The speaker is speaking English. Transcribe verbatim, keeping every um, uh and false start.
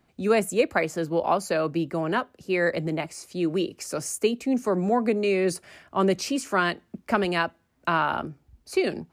U S D A prices will also be going up here in the next few weeks. So stay tuned for more good news on the cheese front coming up um, soon.